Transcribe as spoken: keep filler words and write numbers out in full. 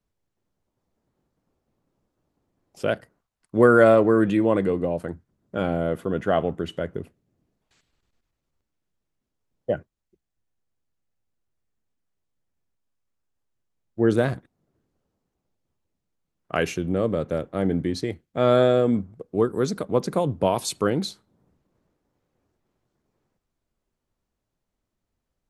Sick. Where uh where would you want to go golfing uh from a travel perspective? Yeah. Where's that? I should know about that. I'm in B C. Um, where, where's it called? What's it called? Boff Springs?